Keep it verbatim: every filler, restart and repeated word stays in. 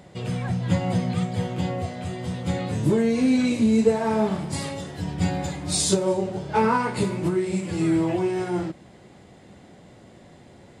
Breathe out so I can breathe you in.